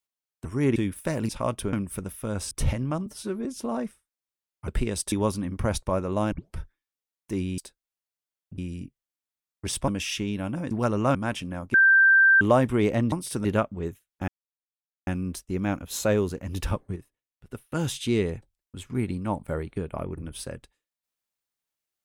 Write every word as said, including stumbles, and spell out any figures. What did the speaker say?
really fairly hard to own for the first ten months of its life. My P S two wasn't impressed by the lineup. The, the response machine, I know it's well alone. Imagine now, the library it ended up with and, and the amount of sales it ended up with. But the first year was really not very good, I wouldn't have said.